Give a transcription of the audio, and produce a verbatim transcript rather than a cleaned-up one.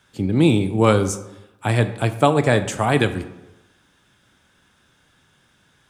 to me was I had I felt like I had tried everything.